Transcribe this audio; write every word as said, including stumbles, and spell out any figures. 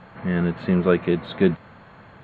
and it seems like it's good.